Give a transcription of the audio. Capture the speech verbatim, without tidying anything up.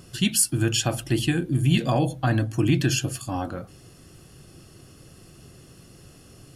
betriebswirtschaftliche wie auch eine politische Frage.